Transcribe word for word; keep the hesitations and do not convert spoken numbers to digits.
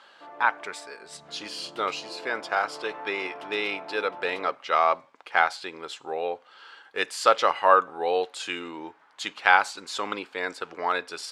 actresses. She's no, she's fantastic. They they did a bang up job casting this role. It's such a hard role to to cast, and so many fans have wanted to